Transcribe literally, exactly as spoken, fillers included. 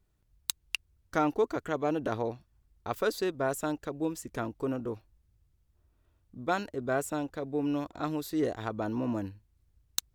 Kanko kakraba no da hɔ. Afasu ebaasa nka bom si kanko no do. Ban ebaasa nka bom no ahosu yɛ ahaban momon.